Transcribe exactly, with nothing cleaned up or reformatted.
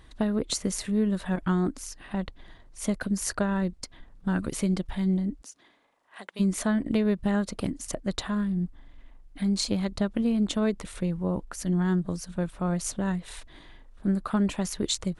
by which this rule of her aunt's had circumscribed Margaret's independence, had been silently rebelled against at the time, and she had doubly enjoyed the free walks and rambles of her forest life, from the contrast which they